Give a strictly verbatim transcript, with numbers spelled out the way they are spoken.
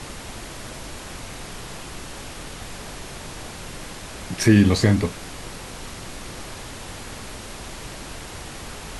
Sí, lo siento.